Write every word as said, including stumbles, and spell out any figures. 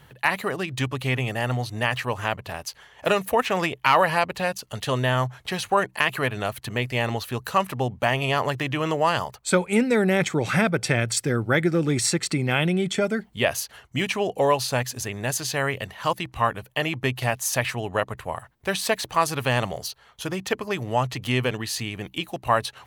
accurately duplicating an animal's natural habitats. And unfortunately, our habitats, until now, just weren't accurate enough to make the animals feel comfortable banging out like they do in the wild. So in their natural habitats, they're regularly sixty-nining each other? Yes. Mutual oral sex is a necessary and healthy part of any big cat's sexual repertoire. They're sex-positive animals, so they typically want to give and receive in equal parts